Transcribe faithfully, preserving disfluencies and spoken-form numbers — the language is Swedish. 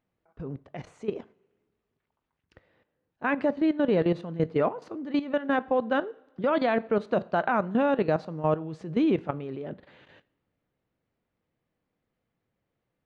punkt se. Ann-Katrin Noreliusson heter jag som driver den här podden. Jag hjälper och stöttar anhöriga som har O C D i familjen.